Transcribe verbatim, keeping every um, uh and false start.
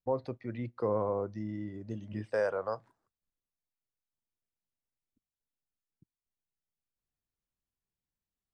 molto più ricco di- dell'Inghilterra, no?